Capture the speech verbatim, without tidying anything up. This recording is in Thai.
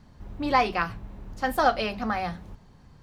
มีอะไรอีกอะฉันเสิร์ฟเองทำไมอะ